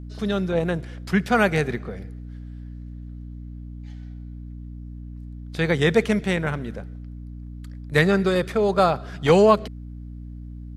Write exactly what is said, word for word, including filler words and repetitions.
구 년도에는 불편하게 해드릴 거예요. 저희가 예배 캠페인을 합니다. 내년도의 표가 여호와께